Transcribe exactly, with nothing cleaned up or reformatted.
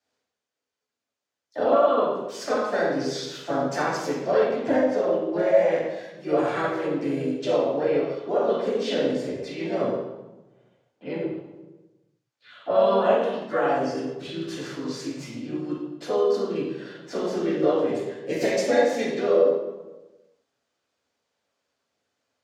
Oh, Scotland is fantastic, but it depends on where you're having the job. Where you what location is it? Do you know? You Oh, Edinburgh is a beautiful city. You would totally, totally love it. It's expensive though.